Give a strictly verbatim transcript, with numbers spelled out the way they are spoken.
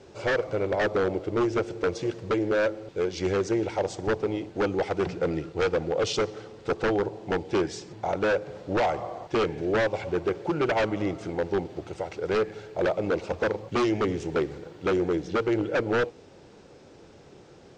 خارقة للعادة ومتميزة في التنسيق بين جهازي الحرس الوطني والوحدات الأمنية، وهذا مؤشر تطور ممتاز على وعي تام وواضح لدى كل العاملين في منظومة مكافحة الإرهاب على أن الخطر لا يميز بيننا، لا يميز لا بين الأمن